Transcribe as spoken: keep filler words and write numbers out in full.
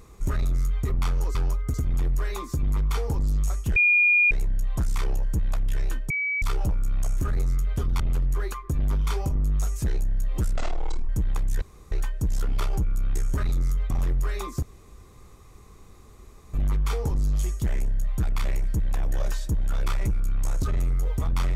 Rains, it pours, it rains, it pours. I came, I saw, I came, saw, I praise the, the break, the law. I take what's on, I take some more. It rains, it rains, it pours. She came, I came, that was her name. My chain, my pain.